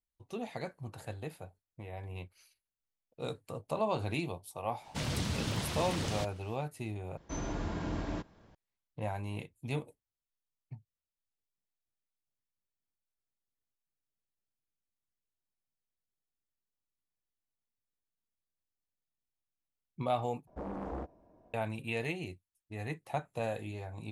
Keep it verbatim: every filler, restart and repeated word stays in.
بتحط لي حاجات متخلفة يعني. الط- الطلبة غريبة بصراحة. المستوى اللي بقى دلوقتي يعني دي. ما هو يعني يا ريت، يا ريت حتى يعني